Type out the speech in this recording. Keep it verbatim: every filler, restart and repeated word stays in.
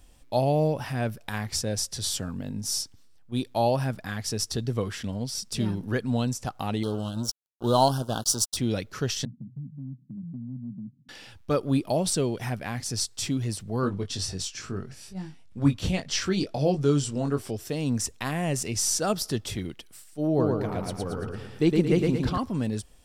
all have access to sermons. We all have access to devotionals, to yeah. written ones, to audio ones. We all have access to like Christian, but we also have access to his word, which is his truth. Yeah. We can't treat all those wonderful things as a substitute for, for God's, God's word. word. They, they, can, they, they can complement his